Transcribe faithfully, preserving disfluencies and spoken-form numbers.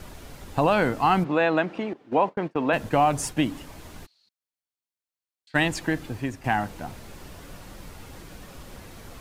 Hello, I'm Blair Lemke. Welcome to Let God Speak. Transcript of his character.